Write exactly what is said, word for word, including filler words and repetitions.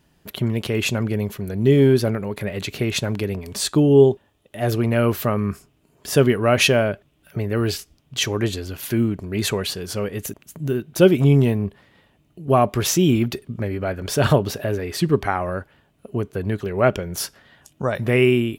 communication I'm getting from the news. I don't know what kind of education I'm getting in school. As we know from Soviet Russia, I mean, there was shortages of food and resources. So it's the Soviet Union, while perceived maybe by themselves as a superpower with the nuclear weapons, right? They